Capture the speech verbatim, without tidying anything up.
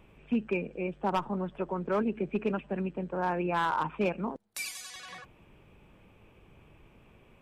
sí que está bajo nuestro control y que sí que nos permiten todavía hacer, ¿no?